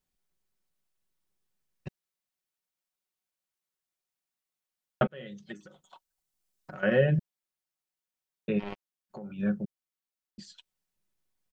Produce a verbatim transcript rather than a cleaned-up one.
Listo. A ver, eh, comida, comida.